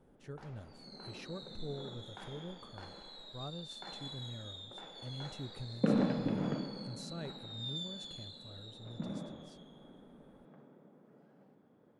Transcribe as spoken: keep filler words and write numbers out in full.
Sure enough, a short pull with a turbo current brought us to the Narrows and into Kaminsky Bay, in sight of numerous campfires in the distance.